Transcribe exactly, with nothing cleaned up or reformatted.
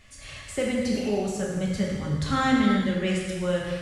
seventy-four submitted on time, and the rest were